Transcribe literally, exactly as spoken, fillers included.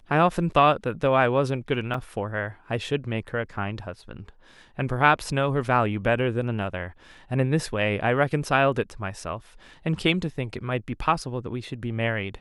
I often thought that though I wasn't good enough for her, I should make her a kind husband, and perhaps know her value better than another, and in this way I reconciled it to myself, and came to think it might be possible that we should be married,